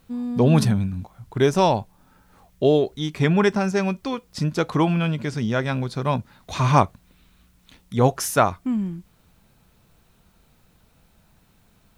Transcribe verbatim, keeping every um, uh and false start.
음. 너무 재밌는 거예요. 그래서 어, 이 괴물의 탄생은 또 진짜 그로무녀님께서 이야기한 것처럼 과학, 역사, 음.